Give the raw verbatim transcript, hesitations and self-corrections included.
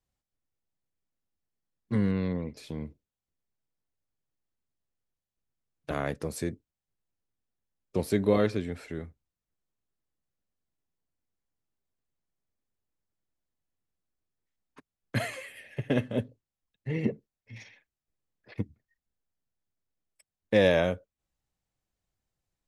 Hum, sim. Ah, então você, então você gosta de um frio. É,